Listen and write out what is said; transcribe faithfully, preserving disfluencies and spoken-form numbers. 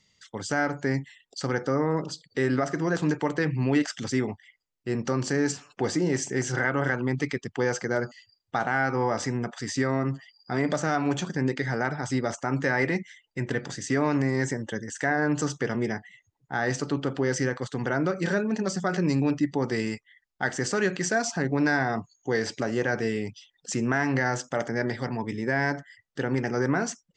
esforzarte. Sobre todo, el básquetbol es un deporte muy explosivo. Entonces, pues sí, es, es raro realmente que te puedas quedar parado, haciendo una posición. A mí me pasaba mucho que tenía que jalar así bastante aire entre posiciones, entre descansos, pero mira, a esto tú te puedes ir acostumbrando y realmente no hace falta ningún tipo de accesorio, quizás alguna pues playera de sin mangas para tener mejor movilidad, pero mira, lo demás